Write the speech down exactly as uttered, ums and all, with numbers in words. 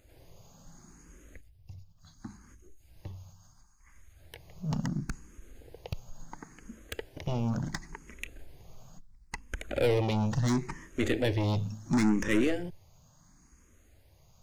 Ờ, mình thấy vì thế bởi vì mình thấy